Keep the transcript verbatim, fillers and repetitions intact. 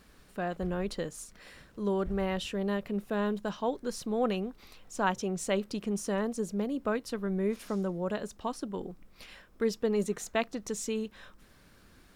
Further notice. Lord Mayor Schrinner confirmed the halt this morning, citing safety concerns as many boats are removed from the water as possible. Brisbane is expected to see